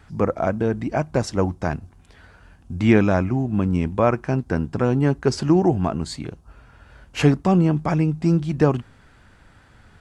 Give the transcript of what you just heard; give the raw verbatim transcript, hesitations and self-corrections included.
berada di atas lautan. Dia lalu menyebarkan tenteranya ke seluruh manusia. Syaitan yang paling tinggi darjat